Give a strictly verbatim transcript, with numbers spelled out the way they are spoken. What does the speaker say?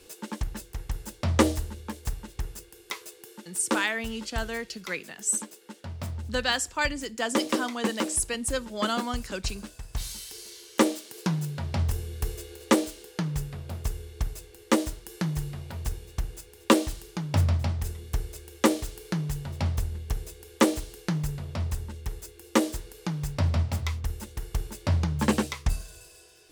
Inspiring each other to greatness. The best part is it doesn't come with an expensive one-on-one coaching.